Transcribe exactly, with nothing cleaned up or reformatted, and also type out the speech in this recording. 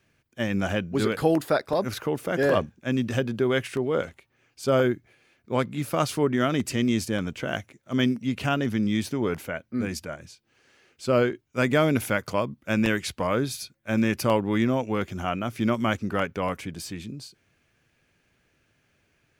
and they had to was do it, it called Fat Club? It was called Fat yeah. Club, and you had to do extra work. So, like, you fast forward, you're only ten years down the track. I mean, you can't even use the word fat mm. these days. So they go into Fat Club and they're exposed and they're told, well, you're not working hard enough. You're not making great dietary decisions.